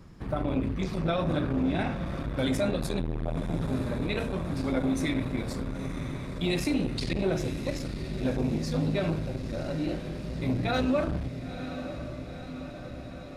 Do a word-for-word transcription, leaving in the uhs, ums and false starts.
Estamos en distintos lados de la comunidad realizando acciones con carabineros con la Policía de Investigación. Y decimos que tengan la certeza y la convicción de que vamos a estar cada día en cada lugar